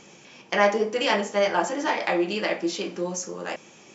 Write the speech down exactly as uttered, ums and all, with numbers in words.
and I totally understand it lah so that's why I really like appreciate those who like